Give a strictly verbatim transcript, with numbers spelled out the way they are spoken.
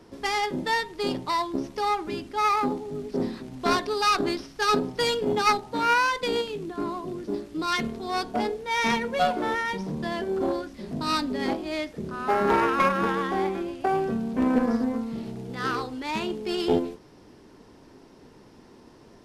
Feather, the old story goes, but love is something nobody knows. My poor canary has circles under his eyes. Now maybe